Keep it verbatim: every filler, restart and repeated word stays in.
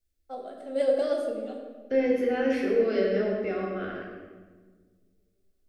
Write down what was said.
好吧，他没有告诉你啊。对，其他的食物也没有标嘛，